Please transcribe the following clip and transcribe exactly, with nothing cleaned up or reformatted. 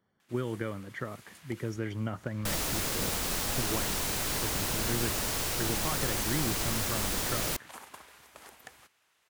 will go in the truck because there's nothing that keeps it white. There's a, there's a pocket of grease coming from the truck.